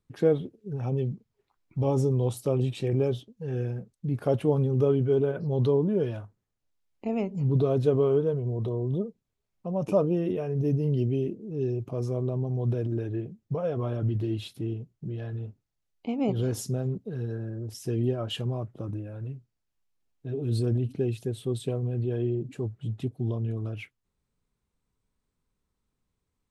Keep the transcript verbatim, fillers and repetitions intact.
tekrar hani bazı nostaljik şeyler e, birkaç on yılda bir böyle moda oluyor ya. Evet. Bu da acaba öyle mi moda oldu? Ama tabii yani dediğin gibi e, pazarlama modelleri baya baya bir değişti. Yani Evet. resmen e, seviye aşama atladı yani. E, özellikle işte sosyal medyayı çok ciddi kullanıyorlar.